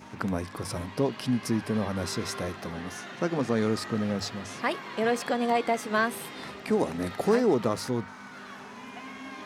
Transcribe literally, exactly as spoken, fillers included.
佐久間一子さんと木についての話をしたいと思います。佐久間さん、よろしくお願いします。はい、よろしくお願いいたします。今日はね、声を出そう